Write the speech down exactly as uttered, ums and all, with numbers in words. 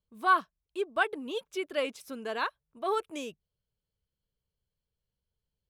वाह! ई बड्ड नीक चित्र अछि सुन्दरा! बहुत नीक।